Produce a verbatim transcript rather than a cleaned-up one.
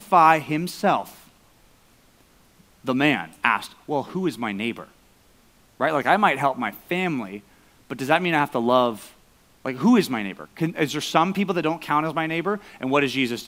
justify himself, the man asked, well, who is my neighbor? Right? Like, I might help my family, but does that mean I have to love, like, who is my neighbor? Can, is there some people that don't count as my neighbor? And what does Jesus